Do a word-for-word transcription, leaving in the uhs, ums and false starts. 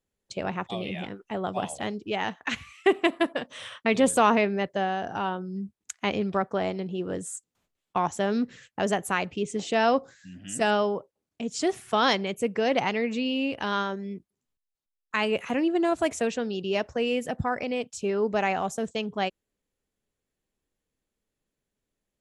too. I have to oh, meet yeah. him. I love oh. West End. Yeah. I just saw him at the, um, at, in Brooklyn, and he was awesome. That was that Side Pieces show. Mm-hmm. So it's just fun. It's a good energy. Um, I, I don't even know if like social media plays a part in it too, but I also think like